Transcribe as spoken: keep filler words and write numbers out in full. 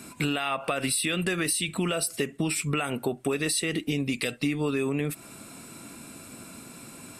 La aparición de vesículas de pus blanco puede ser indicativo de una infección.